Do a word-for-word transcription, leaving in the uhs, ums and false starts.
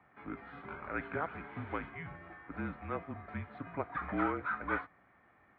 And it got me through my youth, but there's nothing beats a plucky boy, and that's